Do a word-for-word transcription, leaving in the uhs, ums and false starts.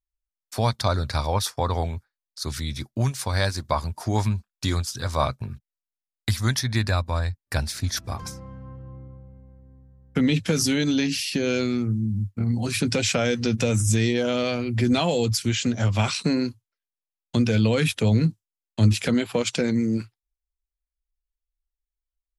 Vorteile und Herausforderungen sowie die unvorhersehbaren Kurven, die uns erwarten. Ich wünsche dir dabei ganz viel Spaß. Für mich persönlich, äh, ich unterscheide da sehr genau zwischen Erwachen und Erleuchtung. Und ich kann mir vorstellen,